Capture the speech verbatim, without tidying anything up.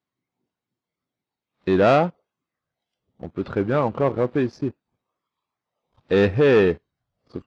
Et là, on peut très bien encore grimper ici. Eh eh. Sauf